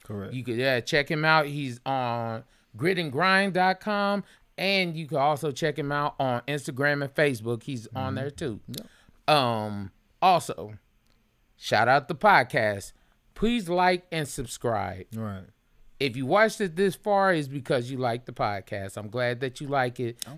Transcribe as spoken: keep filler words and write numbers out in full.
Correct. You could yeah, check him out. He's on grit and grind dot com, and you can also check him out on Instagram and Facebook. He's mm-hmm. on there too. Yep. Um, also, shout out the podcast. Please like and subscribe. Right. If you watched it this far, it's because you like the podcast. I'm glad that you like it. Okay.